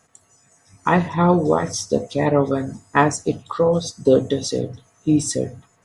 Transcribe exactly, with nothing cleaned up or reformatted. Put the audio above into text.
"I have watched the caravan as it crossed the desert," he said.